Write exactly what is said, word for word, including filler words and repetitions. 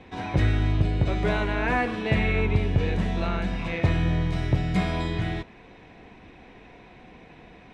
A brown-eyed lady with blonde hair.